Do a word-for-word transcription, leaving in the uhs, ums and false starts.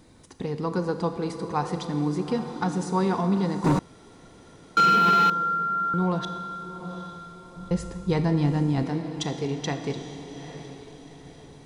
predloga za top listu klasične muzike, a za svoje omiljene nula šest jedan jedan jedan četiri četiri.